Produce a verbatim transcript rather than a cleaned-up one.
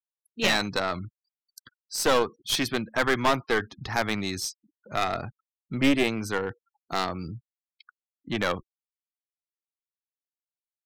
Yeah. And um, so she's been, every month they're having these uh, meetings or, um, you know,